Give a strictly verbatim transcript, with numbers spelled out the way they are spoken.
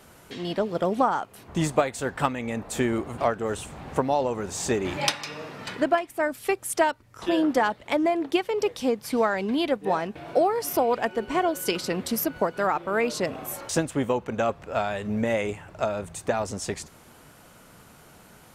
Need a little love. These bikes are coming into our doors from all over the city. The bikes are fixed up, cleaned up, and then given to kids who are in need of one or sold at the pedal station to support their operations. Since we've opened up uh, in May of two thousand sixteen,